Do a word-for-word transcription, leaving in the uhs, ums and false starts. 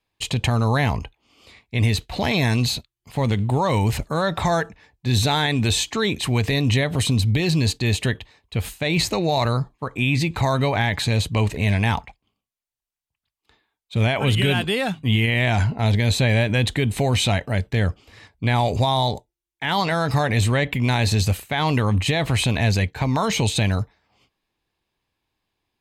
to turn around. In his plans for the growth, Urquhart designed the streets within Jefferson's business district to face the water for easy cargo access both in and out. So that was good. Good idea. Yeah, I was going to say that that's good foresight right there. Now, while Allen Urquhart is recognized as the founder of Jefferson as a commercial center,